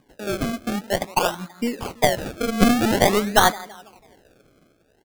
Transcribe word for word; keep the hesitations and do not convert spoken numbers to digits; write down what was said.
interessanti, realizzati